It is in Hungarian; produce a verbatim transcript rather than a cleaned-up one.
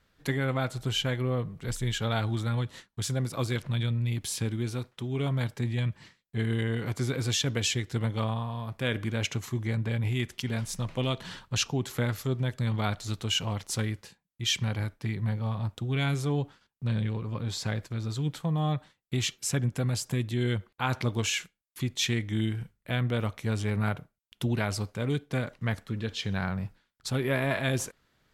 A változatosságról ezt én is aláhúznám, hogy, hogy szerintem ez azért nagyon népszerű ez a túra, mert egy ilyen, ö, hát ez, ez a sebességtől meg a terbírástól függően, de hét-kilenc nap alatt a skót felföldnek nagyon változatos arcait ismerheti meg a, a túrázó, nagyon jól összeállítva ez az útvonal, és szerintem ezt egy ö, átlagos fittségű ember, aki azért már túrázott előtte, meg tudja csinálni. Szóval ez